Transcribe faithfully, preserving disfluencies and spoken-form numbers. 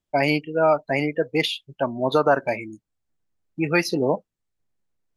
কাহিনীটা কাহিনীটা বেশ একটা মজাদার কাহিনী। কি হয়েছিল,